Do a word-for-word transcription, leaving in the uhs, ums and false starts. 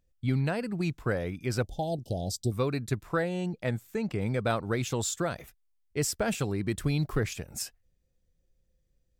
United We Pray is a podcast devoted to praying and thinking about racial strife, especially between Christians.